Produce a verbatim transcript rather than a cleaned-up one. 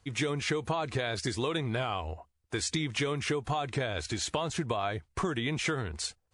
Steve Jones Show podcast is loading now. The Steve Jones Show podcast is sponsored by Purdy Insurance.